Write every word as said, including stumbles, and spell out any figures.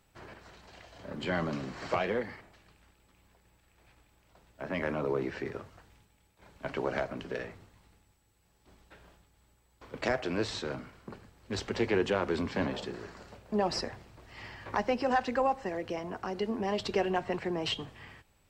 A German fighter. I think I know the way you feel after what happened today. But, Captain, this, uh, this particular job isn't finished, is it? No, sir. I think you'll have to go up there again. I didn't manage to get enough information.